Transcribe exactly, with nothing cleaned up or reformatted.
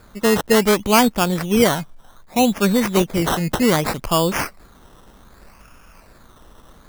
There's Gilbert Blythe on his wheel. Home for his vacation too, I suppose.